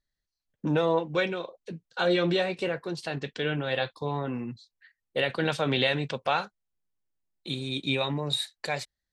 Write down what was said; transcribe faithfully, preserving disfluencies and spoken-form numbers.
No, bueno, había un viaje que era constante, pero no era con, era con la familia de mi papá y íbamos casi.